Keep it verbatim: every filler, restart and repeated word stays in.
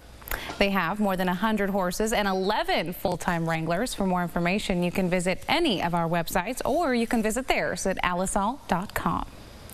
They have more than one hundred horses and eleven full-time wranglers. For more information, you can visit any of our websites or you can visit theirs at alisol dot com.